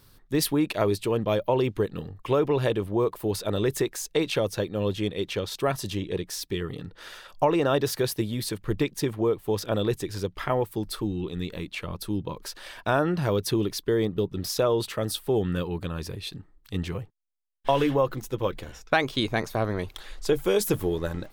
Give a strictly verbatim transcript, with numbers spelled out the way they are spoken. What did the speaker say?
This week, I was joined by Ollie Britnell, Global Head of Workforce Analytics, H R Technology and H R Strategy at Experian. Ollie and I discussed the use of predictive workforce analytics as a powerful tool in the H R toolbox, and how a tool Experian built themselves transformed their organisation. Enjoy. Ollie, welcome to the podcast. Thank you. Thanks for having me. So first of all then,